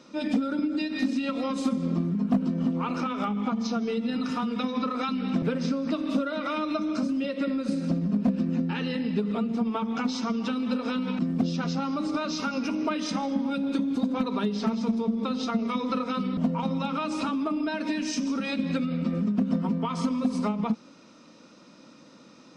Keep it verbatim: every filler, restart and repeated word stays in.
Төрімде тізе қосып, арқаға патшаменен хандалдырған бір жылдық төрағалық қызметіміз, әлемдік ынтымаққа шам жандырған, шашамызға шаң жұқпай шауып өттік, тұлпардай шашы топта шаң қалдырған. Аллаға сан мың мәрте шүкір еттім, басымызға